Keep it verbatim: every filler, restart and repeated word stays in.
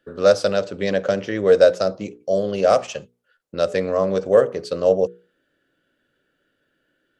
blessed enough to be in a country where that's not the only option. Nothing wrong with work. It's a noble